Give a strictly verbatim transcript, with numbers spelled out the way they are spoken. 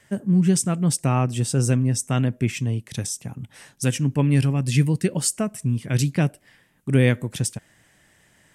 Může snadno stát, že se ze mě stane pyšnej křesťan. Začnu poměřovat životy ostatních a říkat, kdo je jako křesťan